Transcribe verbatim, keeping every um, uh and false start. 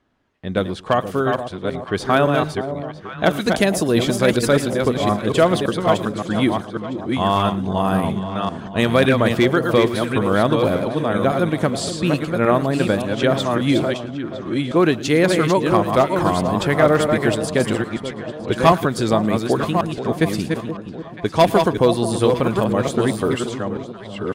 and Douglas Crockford, and Chris Heilman. After the cancellations, I decided to put on a JavaScript conference for you online. I invited my favorite folks from around the web and got them to come speak at an online event just for you. Go to j s remote conf dot com and check out our speakers and schedule. The conference is on May fourteenth or fifteenth. The call for proposals is open until March thirty-first.